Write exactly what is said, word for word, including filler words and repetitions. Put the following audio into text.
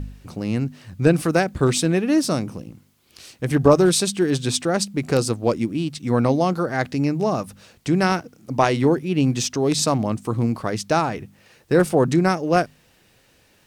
clean, then for that person it is unclean. If your brother or sister is distressed because of what you eat, you are no longer acting in love. Do not, by your eating, destroy someone for whom Christ died. Therefore, do not let